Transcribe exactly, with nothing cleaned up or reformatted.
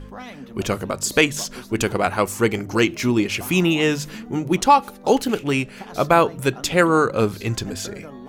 We talk about space, we talk about how friggin' great Julia Schifini is, we talk, ultimately, about the terror of intimacy.